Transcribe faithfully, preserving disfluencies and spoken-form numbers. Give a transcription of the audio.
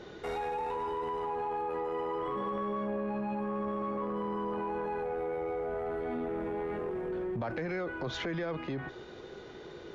බටහිර ඔස්ට්‍රේලියාව කියපු